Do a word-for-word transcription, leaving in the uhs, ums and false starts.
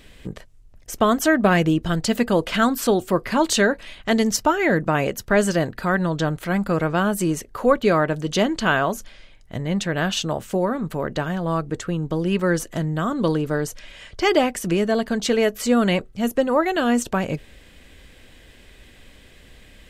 Sponsored by the Pontifical Council for Culture and inspired by its president, Cardinal Gianfranco Ravasi's Courtyard of the Gentiles, an international forum for dialogue between believers and non-believers, TEDx Via della Conciliazione has been organized by a